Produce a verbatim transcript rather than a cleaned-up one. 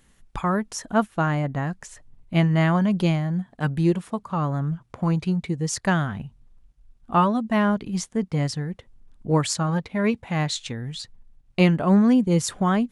parts of viaducts, and now and again a beautiful column pointing to the sky. All about is the desert or solitary pastures, and only this white